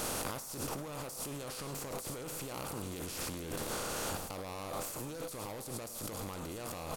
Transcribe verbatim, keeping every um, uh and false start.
Astrid Huhr hast du ja schon vor zwölf Jahren hier gespielt. Aber früher zu Hause warst du doch mal Lehrer.